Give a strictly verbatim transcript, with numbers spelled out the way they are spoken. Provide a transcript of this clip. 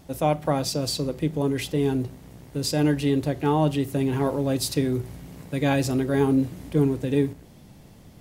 the thought process so that people understand this energy and technology thing and how it relates to the guys on the ground doing what they do.